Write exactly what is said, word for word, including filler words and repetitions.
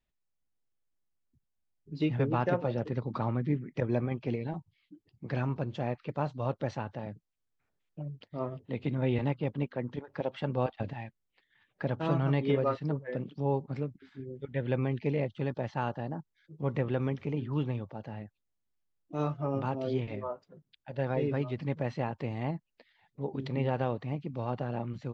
जी यहाँ पे कहिए बात क्या ये फंस बात जाती है, है। देखो गांव में भी डेवलपमेंट के लिए ना ग्राम पंचायत के पास बहुत पैसा आता है। हाँ लेकिन वही है ना कि अपनी कंट्री में करप्शन बहुत ज्यादा है। हाँ करप्शन हाँ, होने की ये वजह बात से ना तो है। पं- वो मतलब जो डेवलपमेंट के लिए एक्चुअली पैसा आता है ना, वो डेवलपमेंट के लिए यूज नहीं हो पाता है। हाँ हाँ बात हाँ, ये ये है। बात है। अदरवाइज सही भाई बात जितने है। पैसे आते हैं वो उतने हम्म, ज्यादा होते हैं कि बहुत आराम से